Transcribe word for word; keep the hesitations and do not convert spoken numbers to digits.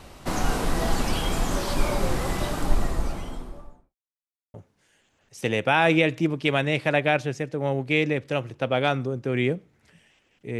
Se le pague al tipo que maneja la cárcel, ¿cierto? Como Bukele, Trump le está pagando, en teoría. Eh,